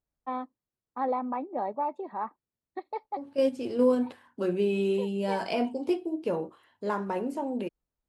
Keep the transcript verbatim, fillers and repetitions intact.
À, à, làm bánh gửi qua chứ hả? OK chị luôn, bởi vì, ờ, em cũng thích, kiểu, làm bánh xong để